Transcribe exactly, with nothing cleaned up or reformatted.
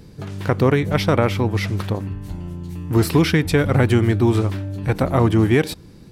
который ошарашил Вашингтон. Вы слушаете «Радио Медуза». Это аудиоверсия